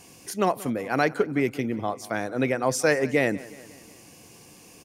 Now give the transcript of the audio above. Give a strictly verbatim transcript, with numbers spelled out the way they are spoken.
It's not for me, and I couldn't be a Kingdom Hearts fan. And again, I'll say it again.